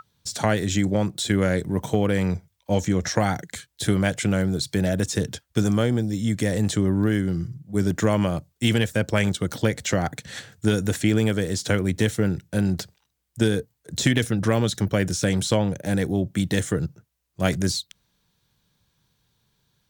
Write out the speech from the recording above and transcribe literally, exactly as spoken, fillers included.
as tight as you want to a recording of your track to a metronome that's been edited. But the moment that you get into a room with a drummer, even if they're playing to a click track, the the feeling of it is totally different. And the two different drummers can play the same song and it will be different. Like there's